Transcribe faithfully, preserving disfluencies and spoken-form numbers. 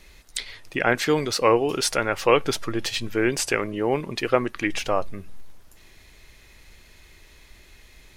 Die Einführung des Euro ist ein Erfolg des politischen Willens der Union und ihrer Mitgliedstaaten.